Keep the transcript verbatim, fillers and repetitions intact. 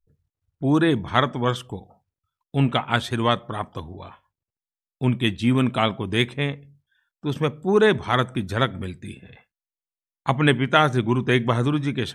पूरे भारतवर्ष को उनका आशीर्वाद प्राप्त हुआ। उनके जीवन काल को देखें तो उसमें पूरे भारत की झलक मिलती है। अपने पिता से गुरु तेग बहादुर जी के